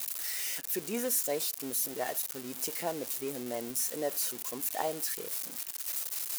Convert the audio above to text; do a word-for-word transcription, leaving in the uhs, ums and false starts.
Für dieses Recht müssen wir als Politiker mit Vehemenz in der Zukunft eintreten.